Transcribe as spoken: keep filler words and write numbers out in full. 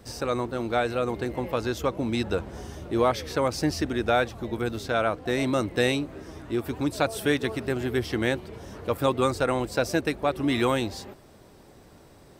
Se ela não tem um gás, ela não tem como fazer sua comida. Eu acho que isso é uma sensibilidade que o governo do Ceará tem, mantém, e eu fico muito satisfeito aqui em termos de investimento, que ao final do ano serão sessenta e quatro milhões